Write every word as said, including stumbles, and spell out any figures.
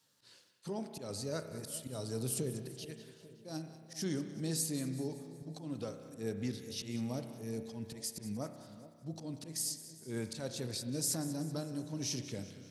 Prompt yaz ya, yaz ya da söyle de ki ben şuyum, mesleğim bu, bu konuda bir şeyim var, kontekstim var. Bu konteks çerçevesinde senden benimle konuşurken